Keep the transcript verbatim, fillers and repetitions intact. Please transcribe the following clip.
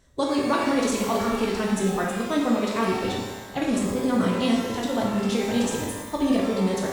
Luckily, Rocket Mortgage is saving all the complicated, time-consuming parts of applying for a mortgage out of the equation. Everything is completely online, and with a touch of a button, you can share your financial statements, helping you get approved in minutes.